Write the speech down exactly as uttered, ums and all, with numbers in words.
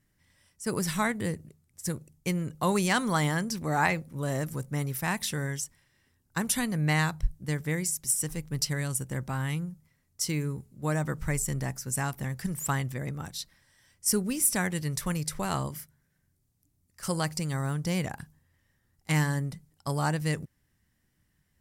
So it was hard to, so in O E M land where I live with manufacturers, I'm trying to map their very specific materials that they're buying to whatever price index was out there and couldn't find very much. So we started in twenty twelve collecting our own data. And a lot of it